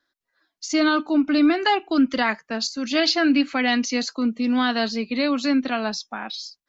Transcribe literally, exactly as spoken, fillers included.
Si en el compliment del contracte sorgeixen diferències continuades i greus entre les parts.